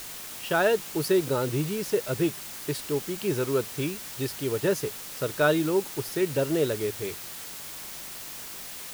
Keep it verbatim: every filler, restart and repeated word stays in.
शायद उसे गांधीजी से अधिक इस टोपी की ज़रूरत थी, जिसकी वजह से सरकारी लोग उससे डरने लगे थे।